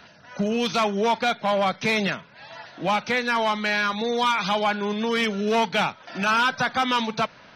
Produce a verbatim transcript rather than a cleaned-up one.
kuuza uoga kwa Wakenya. Wakenya wameamua hawanunui uoga, na hata kama muta